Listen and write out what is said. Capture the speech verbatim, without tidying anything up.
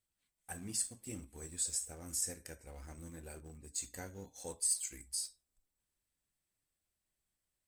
Al mismo tiempo ellos estaban cerca trabajando en el álbum de Chicago, Hot Streets.